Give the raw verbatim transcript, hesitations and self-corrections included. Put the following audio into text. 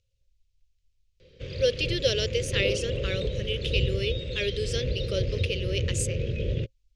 প্ৰতিটো দলতে চাৰিজন আৰম্ভণিৰ খেলুৱৈ আৰু দুজন বিকল্প খেলুৱৈ আছে।